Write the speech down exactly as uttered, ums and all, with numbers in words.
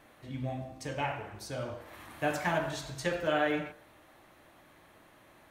you won't tip backward. So that's kind of just a tip that I